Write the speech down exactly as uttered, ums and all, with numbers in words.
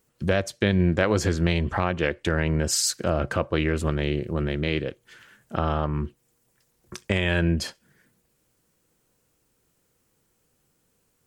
that's been, that was his main project during this uh, couple of years when they, when they made it. Um, and